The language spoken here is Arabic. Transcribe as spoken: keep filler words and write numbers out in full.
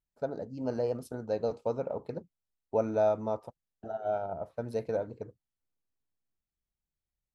الافلام القديمه اللي هي مثلا زي جاد فاذر او كده، ولا ما اتفرجتش على افلام زي كده قبل كده؟